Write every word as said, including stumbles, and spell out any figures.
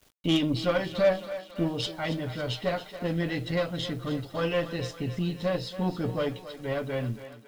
Dem sollte durch eine verstärkte militärische Kontrolle des Gebietes vorgebeugt werden.